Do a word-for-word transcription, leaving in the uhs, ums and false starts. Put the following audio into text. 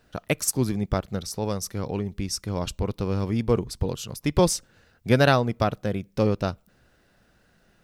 exkluzívny partner Slovenského olympijského a športového výboru, spoločnosť Typos, generálni partneri Toyota.